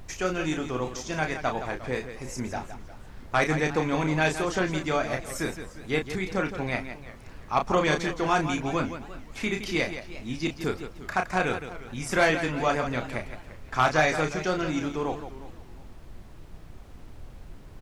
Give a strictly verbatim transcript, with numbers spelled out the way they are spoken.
휴전을 이루도록 추진하겠다고 발표했습니다. 바이든 대통령은 이날 소셜미디어 X, 옛 트위터를 통해 앞으로 며칠 동안 미국은 튀르키예, 이집트, 카타르, 이스라엘 등과 협력해 가자에서 휴전을 이루도록